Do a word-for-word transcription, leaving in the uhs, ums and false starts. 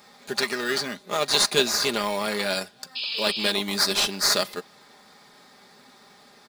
Particular reason? Well, just because, you know, I, uh, like many musicians, suffer